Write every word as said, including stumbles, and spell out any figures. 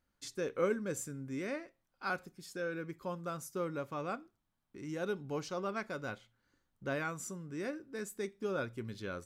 işte ölmesin diye artık işte öyle bir kondansatörle falan yarım boşalana kadar dayansın diye destekliyorlar kimi cihaz.